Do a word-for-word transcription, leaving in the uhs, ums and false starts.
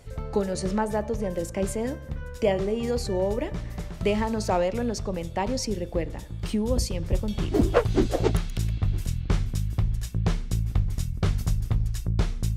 ¿Conoces más datos de Andrés Caicedo? ¿Te has leído su obra? Déjanos saberlo en los comentarios y recuerda, que hubo siempre contigo.